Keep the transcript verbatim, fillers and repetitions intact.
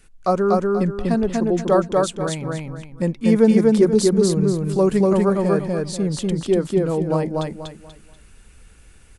Utter, utter impenetrable, impenetrable darkness reigns, and, and even, even the gibbous, gibbous moon floating, floating overhead, overhead seems to give, give no light. light.